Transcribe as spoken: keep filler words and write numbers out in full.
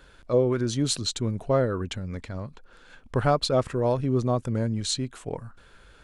"Oh, it is useless to inquire," returned the Count. "Perhaps, after all, he was not the man you seek for."